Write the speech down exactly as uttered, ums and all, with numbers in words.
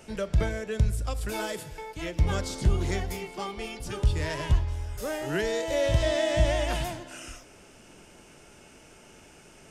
The burdens of life get much too heavy for me to carry.